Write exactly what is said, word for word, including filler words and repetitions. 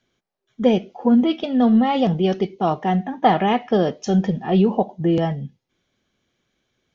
เด็กควรได้กินนมแม่อย่างเดียวติดต่อกันตั้งแต่แรกเกิดจนถึงอายุหกเดือน